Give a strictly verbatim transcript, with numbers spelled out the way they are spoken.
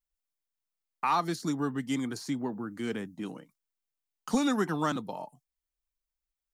obviously we're beginning to see what we're good at doing. Clearly we can run the ball.